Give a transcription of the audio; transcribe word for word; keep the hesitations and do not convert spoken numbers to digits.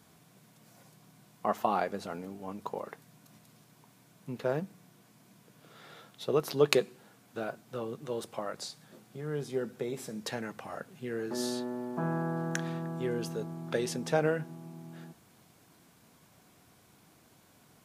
our five is our new one chord. Okay? So let's look at that those, those parts. Here is your bass and tenor part. Here is here is the bass and tenor.